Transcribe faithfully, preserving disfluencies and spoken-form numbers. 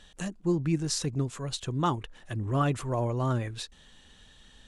That will be the signal for us to mount and ride for our lives.